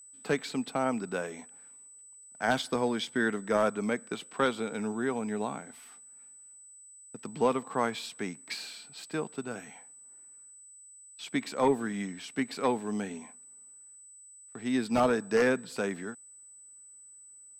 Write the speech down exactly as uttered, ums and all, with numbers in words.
Take some time today. Ask the Holy Spirit of God to make this present and real in your life. That the blood of Christ speaks still today. Speaks over you, speaks over me. For he is not a dead Savior.